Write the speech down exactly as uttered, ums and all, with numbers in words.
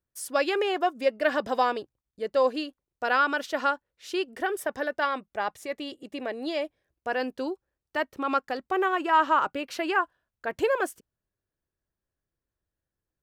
स्वयमेव व्यग्रः भवामि यतो हि परामर्शः शीघ्रं सफलतां प्राप्स्यति इति मन्ये, परन्तु तत् मम कल्पनायाः अपेक्षया कठिनम् अस्ति।